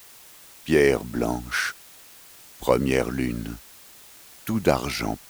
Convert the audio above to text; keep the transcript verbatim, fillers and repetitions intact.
Pierre blanche, première lune, tout d'argent